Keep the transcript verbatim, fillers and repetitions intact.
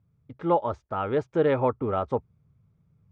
कितलो अस्ताव्यस्त रे हो टूराचो